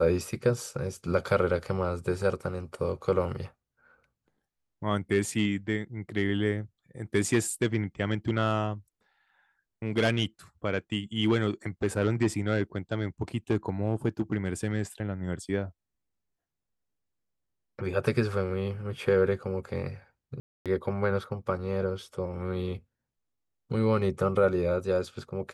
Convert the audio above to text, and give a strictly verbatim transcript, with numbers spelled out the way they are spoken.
estadísticas, es la carrera que más desertan en todo Colombia. No, entonces sí, de, increíble. Entonces sí es definitivamente una, un granito para ti. Y bueno, empezaron diecinueve. Cuéntame un poquito de cómo fue tu primer semestre en la universidad. Fíjate que se fue muy, muy chévere, como que llegué con buenos compañeros, todo muy, muy bonito en realidad. Ya después como que